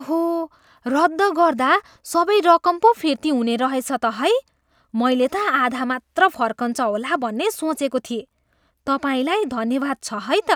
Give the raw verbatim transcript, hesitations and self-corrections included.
ओहो! रद्द गर्दा सबै रकम पो फिर्ती हुने रहेछ त है। मैले त आधा मात्र फर्कन्छ होला भन्ने सोचेको थिएँ। तपाईँलाई धन्यवाद छ है त।